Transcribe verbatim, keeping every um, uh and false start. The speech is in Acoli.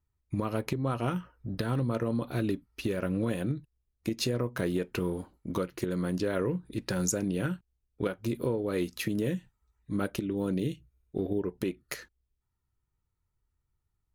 Mwaka ki mwaka dano maromo alip pyera ang'wen gicito ka ito got Kilimanjaro i Tanzania wek gi o wa i cwinye ma kilwongo ni Uhuru Peak.